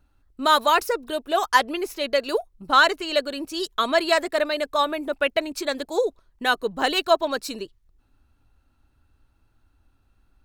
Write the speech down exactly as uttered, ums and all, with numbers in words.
మా వాట్సాప్ గ్రూప్లో అడ్మినిస్ట్రేటర్లు భారతీయుల గురించి అమర్యాదకరమైన కామెంట్ను పెట్టనిచ్చినందుకు నాకు భలే కోపమొచ్చింది.